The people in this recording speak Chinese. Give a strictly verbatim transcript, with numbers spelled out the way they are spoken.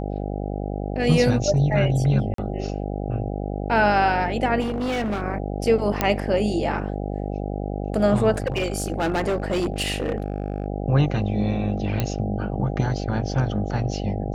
呃，因为很喜欢吃意大利其实面吗？嗯，呃，意大利面嘛，就还可以呀，不能说特哦，别喜欢吧，就可以吃。我也感觉也还行吧，我比较喜欢吃那种番茄的。